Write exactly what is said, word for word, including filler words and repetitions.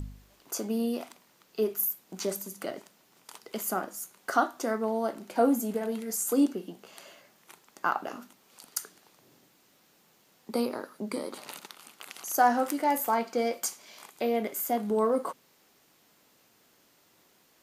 to me, it's just as good. It's not as comfortable and cozy, but I mean, you're sleeping. I don't know. They are good. So I hope you guys liked it, and send more recordings.